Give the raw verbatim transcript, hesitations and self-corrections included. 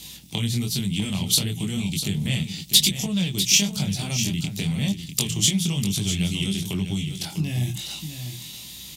버니 샌더스는 일흔아홉 살의 고령이기 때문에 특히 코로나십구에 취약한 사람들이기 때문에 더 조심스러운 요새 전략이 이어질 걸로 보입니다. 네.